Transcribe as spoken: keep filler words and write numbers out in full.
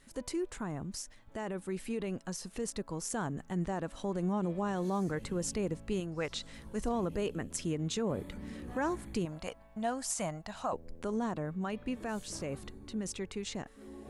The two triumphs, that of refuting a sophistical son and that of holding on a while longer to a state of being which, with all abatements, he enjoyed, Ralph deemed it no sin to hope the latter might be vouchsafed to Mister Touchet.